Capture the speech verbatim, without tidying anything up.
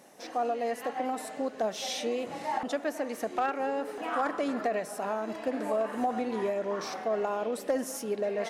Școala este cunoscută și începe să li se pară foarte interesant când văd mobilierul școlar, ustensilele.